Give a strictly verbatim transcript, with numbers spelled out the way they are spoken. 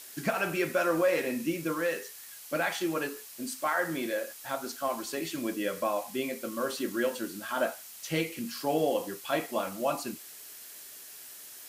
There's got to be a better way, and indeed there is. But actually what it inspired me to have this conversation with you about being at the mercy of realtors and how to take control of your pipeline once and